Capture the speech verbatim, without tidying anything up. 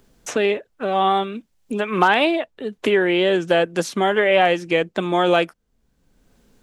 Um, my theory is that the smarter A Is get, the more like